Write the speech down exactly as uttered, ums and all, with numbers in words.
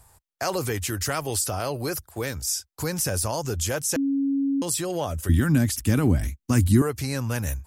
Elevate your travel style with Quince. Quince has all the jet set you'll want for your next getaway, like European linen,